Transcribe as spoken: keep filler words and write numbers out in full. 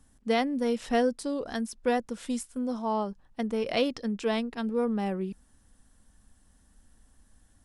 Then they fell to and spread the feast in the hall, and they ate and drank and were merry.